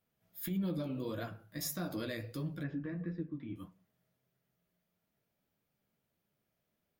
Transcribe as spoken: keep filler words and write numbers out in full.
Fino ad allora è stato eletto un presidente esecutivo.